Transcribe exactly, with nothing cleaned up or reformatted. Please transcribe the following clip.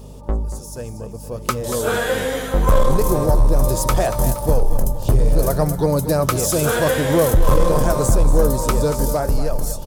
It's the same motherfucking road. Nigga walk down this path before. Feel like I'm going down the same fucking road. Don't have the same worries as everybody else.